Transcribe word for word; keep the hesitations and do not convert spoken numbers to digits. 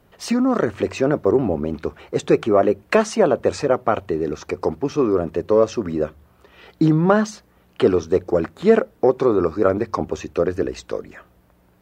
Si uno reflexiona por un momento, esto equivale casi a la tercera parte de los que compuso durante toda su vida, y más que los de cualquier otro de los grandes compositores de la historia.